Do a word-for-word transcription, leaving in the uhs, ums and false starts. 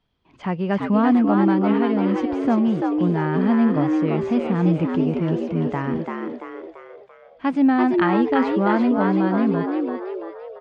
자기가 좋아하는 것만을 하려는 습성이 있구나 하는 것을 새삼 느끼게 되었습니다. 하지만 아이가 좋아하는 것만을 먹고